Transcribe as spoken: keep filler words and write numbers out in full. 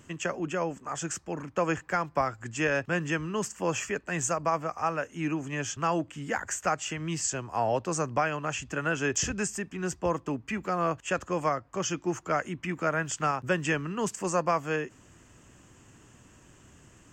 udziału w naszych sportowych kampach, gdzie będzie mnóstwo świetnej zabawy, ale i również nauki, jak stać się mistrzem. A o to zadbają nasi trenerzy. Trzy dyscypliny sportu, piłka siatkowa, koszykówka i piłka ręczna. Będzie mnóstwo zabawy.